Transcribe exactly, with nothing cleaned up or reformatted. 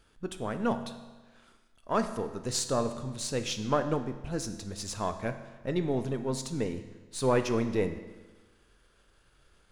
But why not? I thought that this style of conversation might not be pleasant to Missus Harker any more than it was to me, so I joined in.